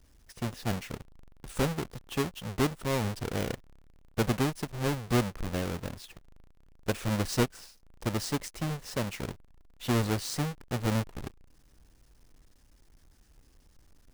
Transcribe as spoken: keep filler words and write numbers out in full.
sixteenth century, affirmed that the church did fall into error, but the gates of hell did prevail against her. But from the sixth to the sixteenth century, she was a saint of iniquity.